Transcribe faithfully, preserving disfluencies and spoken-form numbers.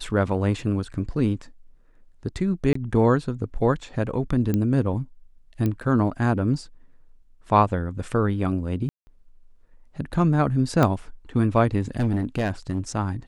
This revelation was complete. The two big doors of the porch had opened in the middle, and Colonel Adams, father of the furry young lady, had come out himself to invite his eminent guest inside.